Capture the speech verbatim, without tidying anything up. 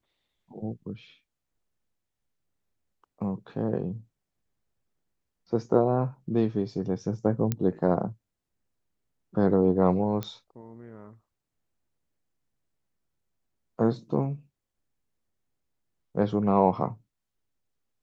Oh, pues, ok. Esta está difícil, esta está complicada, pero digamos, ¿Cómo me va? esto es una hoja.